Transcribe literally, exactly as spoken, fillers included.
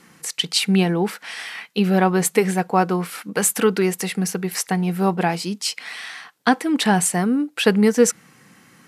czy ćmielów i wyroby z tych zakładów bez trudu jesteśmy sobie w stanie wyobrazić. A tymczasem przedmioty